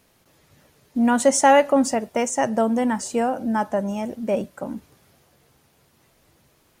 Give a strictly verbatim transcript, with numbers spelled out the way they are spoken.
No se sabe con certeza donde nació Nathaniel Bacon.